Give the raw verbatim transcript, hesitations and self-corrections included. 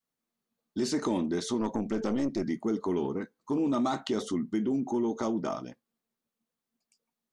Le seconde sono completamente di quel colore con una macchia sul peduncolo caudale.